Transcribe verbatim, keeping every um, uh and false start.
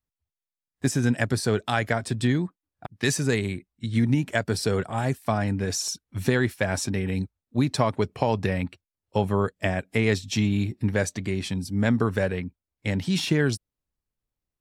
This is an episode I got to do. This is a unique episode. I find this very fascinating. We talk with Paul Denk over at A S G Investigations Member Vetting, and he shares